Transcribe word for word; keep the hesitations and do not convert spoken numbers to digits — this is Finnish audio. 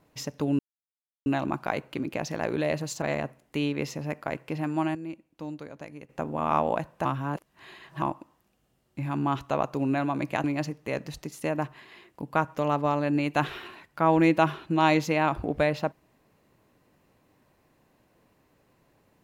se tunnelma, kaikki mikä siellä yleisössä ja tiivis ja se kaikki semmoinen, niin tuntui jotenkin, että vau, että on ihan mahtava tunnelma. Mikä, ja sitten tietysti sieltä, kun katsoi lavalle niitä kauniita naisia upeissa